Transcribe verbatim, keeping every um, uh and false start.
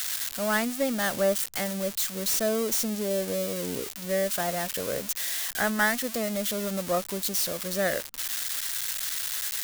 The lines they met with, and which were so singularly verified afterwards, are marked with their initials in the book, which is still preserved.